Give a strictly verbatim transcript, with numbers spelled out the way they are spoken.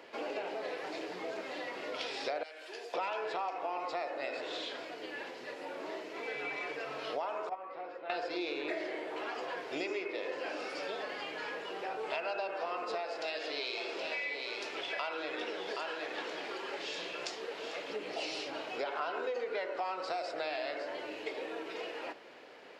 There are two kinds of consciousness. One consciousness is limited. Another consciousness is unlimited. unlimited. The unlimited consciousness